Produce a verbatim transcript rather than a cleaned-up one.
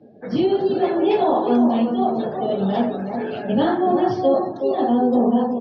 じゅうにばんでの案内となっております。番号なしと好きな番号が